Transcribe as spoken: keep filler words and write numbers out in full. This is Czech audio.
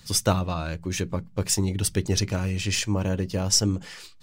to stává, jako že pak, pak si někdo zpětně říká, ježišmarja, teď já jsem